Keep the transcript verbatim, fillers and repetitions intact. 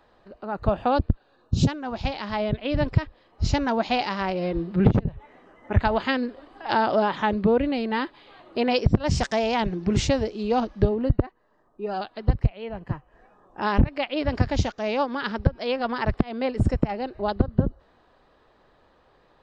kooxood shanna waxay ahaayeen ciidanka shanna waxay ahaayeen bulshada marka waxaan waxaan boorinaynaa inay isla shaqeeyaan bulshada iyo dawladda iyo dadka ciidanka ragga ciidanka ka shaqeeyo ma aha dad ayaga ma aragtay meel iska taagan waa dad dad